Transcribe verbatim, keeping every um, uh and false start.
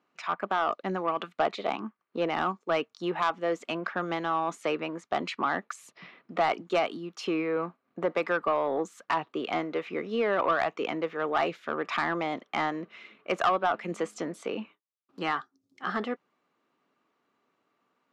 talk about in the world of budgeting. You know, like you have those incremental savings benchmarks that get you to the bigger goals at the end of your year or at the end of your life for retirement. And it's all about consistency. Yeah, one hundred percent.